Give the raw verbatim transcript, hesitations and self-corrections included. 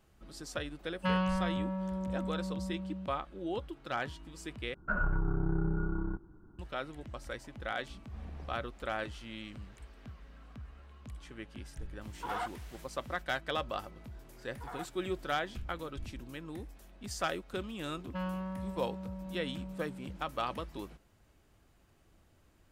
Você sair do teleférico, saiu, e agora é só você equipar o outro traje que você quer. No caso eu vou passar esse traje para o traje, deixa eu ver aqui, esse daqui da mochila azul, vou passar para cá aquela barba, certo? Então eu escolhi o traje, agora eu tiro o menu e saio caminhando em volta, e aí vai vir a barba toda.